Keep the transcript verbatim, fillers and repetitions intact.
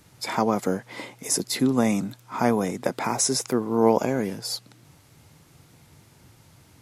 however, is a two-lane highway that passes through rural areas.